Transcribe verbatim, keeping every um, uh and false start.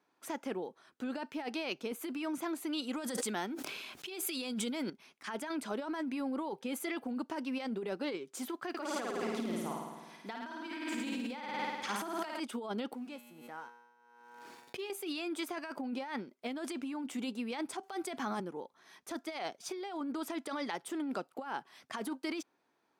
사태로 불가피하게 가스 비용 상승이 이루어졌지만 피에스이엔지는 가장 저렴한 비용으로 가스를 공급하기 위한 노력을 지속할 것이라고 밝히면서 난방비를 줄이기 위한 다섯 가지 조언을 공개했습니다. 피에스이엔지사가 공개한 에너지 비용 줄이기 위한 첫 번째 방안으로 첫째, 실내 온도 설정을 낮추는 것과 가족들이